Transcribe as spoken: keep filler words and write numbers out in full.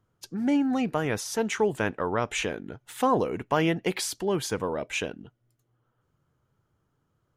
mainly by a central vent eruption, followed by an explosive eruption.